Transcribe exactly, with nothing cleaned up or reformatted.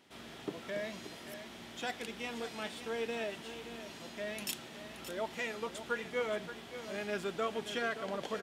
Okay? Check it again with my straight edge. Okay? Say, okay, it looks pretty good. And then as a double check, I want to put